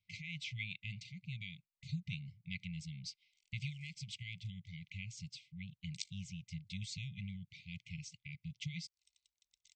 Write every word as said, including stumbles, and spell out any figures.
psychiatry and talking about coping mechanisms. If you are not subscribed to our podcast, it's free and easy to do so in your podcast app of choice.